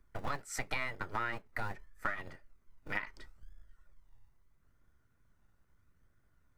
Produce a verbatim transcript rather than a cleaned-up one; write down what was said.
Once again, my good friend, Matt.